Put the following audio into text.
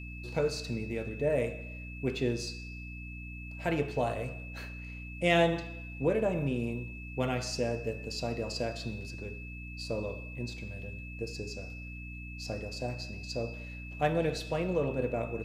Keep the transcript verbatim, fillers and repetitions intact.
posed to me the other day, which is, how do you play? And what did I mean when I said that the Seidel Saxony was a good solo instrument, and this is a Seidel Saxony? So I'm going to explain a little bit about what